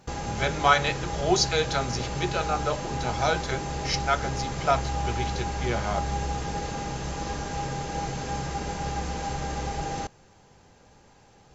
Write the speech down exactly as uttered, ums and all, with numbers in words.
Wenn meine Großeltern sich miteinander unterhalten, schnacken sie platt, berichtet Gerhard.